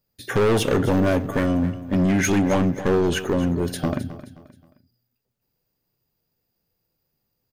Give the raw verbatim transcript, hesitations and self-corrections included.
These pearls are gonad-grown, and usually one pearl is grown at a time.